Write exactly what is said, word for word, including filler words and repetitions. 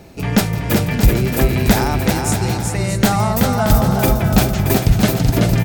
Baby, I've been sleeping all alone.